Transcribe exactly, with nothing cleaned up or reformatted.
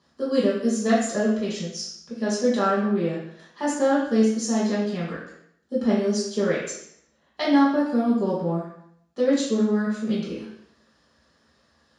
The widow is vexed out of patience, because her daughter Maria has got a place beside young Cambric, the penniless curate, and not by Colonel Goldmore, the rich widower from India.